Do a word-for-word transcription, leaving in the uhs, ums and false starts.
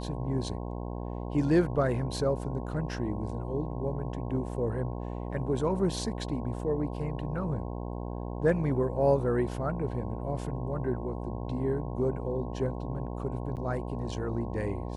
acts of music. He lived by himself in the country with an old woman to do for him, and was over sixty before we came to know him. Then we were all very fond of him, and often wondered what the dear, good old gentleman could have been like in his early days.